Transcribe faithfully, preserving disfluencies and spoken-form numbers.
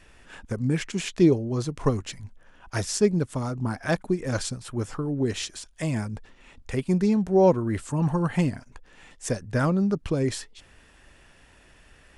that Mister Steele was approaching, I signified my acquiescence with her wishes, and, taking the embroidery from her hand, sat down in the place